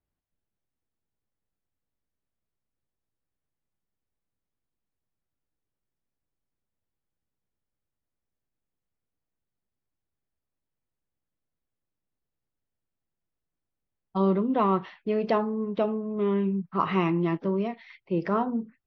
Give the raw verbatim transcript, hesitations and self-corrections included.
Ừ đúng rồi, như trong trong ờ, họ hàng nhà tôi á thì có